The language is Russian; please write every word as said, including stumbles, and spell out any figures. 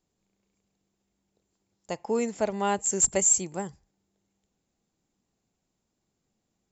такую информацию спасибо